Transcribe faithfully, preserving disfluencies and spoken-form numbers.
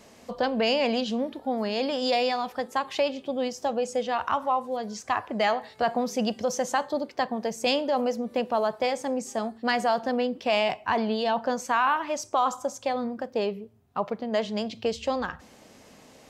também ali junto com ele, e aí ela fica de saco cheio de tudo isso. Talvez seja a válvula de escape dela para conseguir processar tudo que tá acontecendo, e ao mesmo tempo ela ter essa missão, mas ela também quer ali alcançar respostas que ela nunca teve a oportunidade nem de questionar.